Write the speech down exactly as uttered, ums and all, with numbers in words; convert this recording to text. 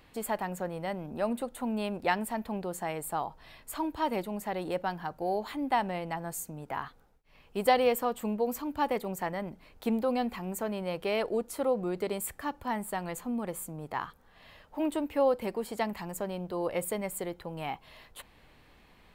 지사 당선인은 영축 총림 양산통도사에서 성파대종사를 예방하고 환담을 나눴습니다. 이 자리에서 중봉 성파대종사는 김동연 당선인에게 옷으로 물들인 스카프 한 쌍을 선물했습니다. 홍준표 대구시장 당선인도 에스엔에스를 통해